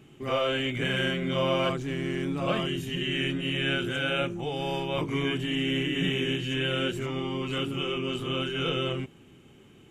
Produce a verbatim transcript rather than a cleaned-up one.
外見が人在しに説法学寺一些修者是不是人